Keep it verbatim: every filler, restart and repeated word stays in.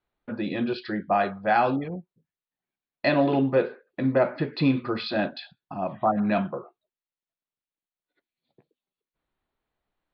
the industry by value, and a little bit, and about fifteen percent uh, by number.